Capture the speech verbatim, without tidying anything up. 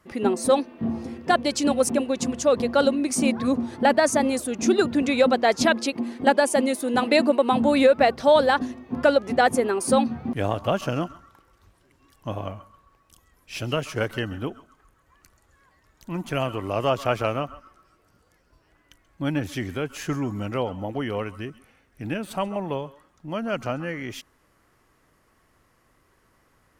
Pinang Kap de Chino was Kamgo Chimchoke, Colum Mixitu, Lada Sanisu, Chulu Tunju Yobata Chapchik, Lada Sanisu, Nambe Mambo Yopa Tola, Colum de Dats and Song. Ya, that's no. Ah, Shanda Shakemino. Unchana Lada Shashana. When I see that Chulu Mendo, Mambo Yordi, in a summer law, when I